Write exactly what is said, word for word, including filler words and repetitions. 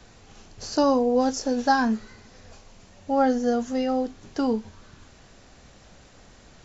So what then? What will you do?